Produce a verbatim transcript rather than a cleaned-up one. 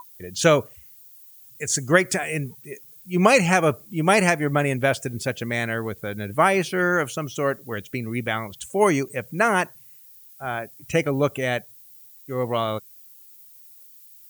So it's a great time. And you might have a you might have your money invested in such a manner with an advisor of some sort where it's being rebalanced for you. If not, uh, take a look at your overall